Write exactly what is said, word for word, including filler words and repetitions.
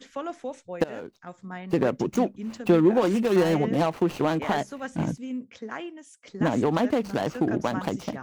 voller Vorfreude auf mein 这个补助，就如果一个人我们要付十万块， sowas ist wie ein kleines Cluster, 那由 MyTax 来付五万块钱。